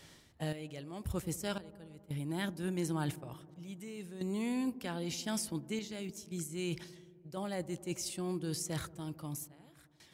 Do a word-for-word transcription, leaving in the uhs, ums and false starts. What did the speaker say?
Euh, également professeur à l'école vétérinaire de Maisons-Alfort. L'idée est venue car les chiens sont déjà utilisés dans la détection de certains cancers.